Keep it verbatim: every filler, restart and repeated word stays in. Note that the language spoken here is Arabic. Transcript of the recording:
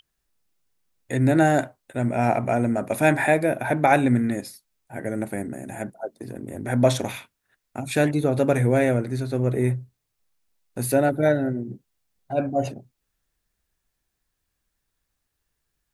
ان انا لما ابقى لما ابقى فاهم حاجه احب اعلم الناس الحاجه اللي انا فاهمها، يعني احب حد يعني بحب اشرح. معرفش هل دي تعتبر هوايه ولا دي تعتبر ايه، بس انا فعلا بحب اشرح.